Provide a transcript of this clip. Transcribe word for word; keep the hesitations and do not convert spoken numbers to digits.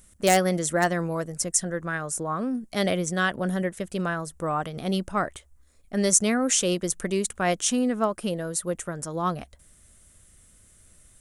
The island is rather more than six hundred miles long, and it is not one hundred fifty miles broad in any part, and this narrow shape is produced by a chain of volcanoes which runs along it.